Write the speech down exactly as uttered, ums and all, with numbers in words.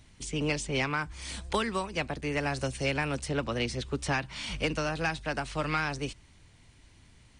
El single se llama Polvo y a partir de las doce de la noche lo podréis escuchar en todas las plataformas digitales.